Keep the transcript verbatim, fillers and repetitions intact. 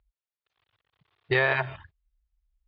ياه.